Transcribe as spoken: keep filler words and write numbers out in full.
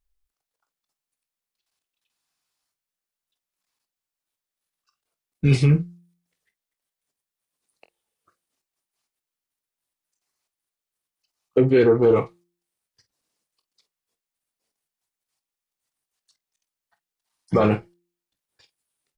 Mhm. È vero, è vero. Bene.